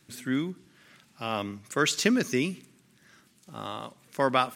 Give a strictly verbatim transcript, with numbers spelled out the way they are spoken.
through um, First Timothy uh, for about